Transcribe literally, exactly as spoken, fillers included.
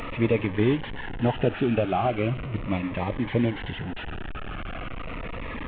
weder gewillt noch dazu in der Lage, mit meinen Daten vernünftig umzugehen.